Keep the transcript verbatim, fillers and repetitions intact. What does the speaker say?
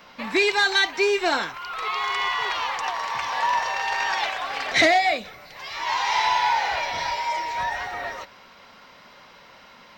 Viva la diva! Hey!